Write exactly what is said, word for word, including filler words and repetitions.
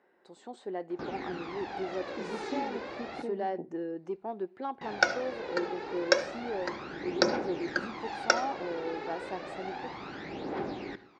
Attention, cela dépend à nouveau de votre cible, cela de, dépend de plein plein de choses. Euh, donc euh, si euh, au début vous avez dix pour cent, euh, bah, ça, ça ne peut